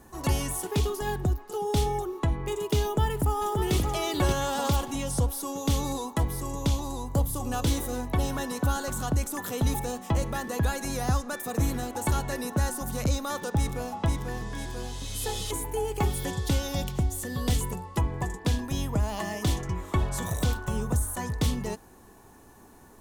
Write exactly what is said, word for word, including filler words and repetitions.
Vrei să fii tu zet mă tun, baby que eu mare fome. Ela die opzoek, opzoek, opzoek naar brieven. Neem mij niet kwalijk schat, ik zoek geen liefde. Ik ben de guy die je helpt met verdienen. Dus gaat er niet thuis, hoef je eenmaal te piepen, piepen, piepen. Ze is die gangsta chick, ze luistert op when we ride. Zo gooit die westside in de